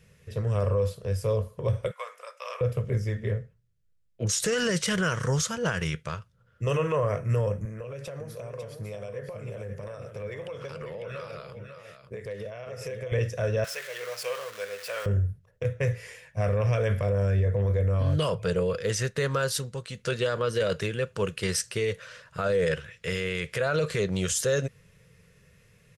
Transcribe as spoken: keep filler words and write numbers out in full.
Echamos arroz, eso va contra todos nuestros principios. ¿Ustedes le echan arroz a la arepa? No, no, no, a- no, no le echamos arroz ni a la arepa ni a la empanada. Te lo digo por el tema de No, empanada, nada. de que allá cerca le echa- allá se cayó una zona donde le echan arroz a la empanada y yo como que no. No, pero ese tema es un poquito ya más debatible porque es que, a ver, eh, créanlo que ni usted